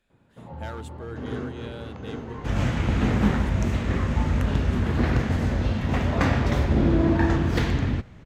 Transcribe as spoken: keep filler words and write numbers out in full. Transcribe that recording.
Harrisburg area, neighborhood.